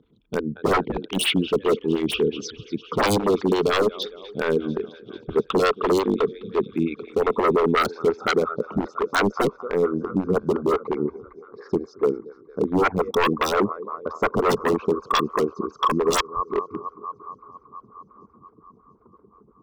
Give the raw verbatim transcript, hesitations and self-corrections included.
and broken issues of reparations. The claim was laid out, and the clear claim that, that the former colonial masters had a piece to answer, and we have been working since then. A year has gone by, a second reparations conference is coming up.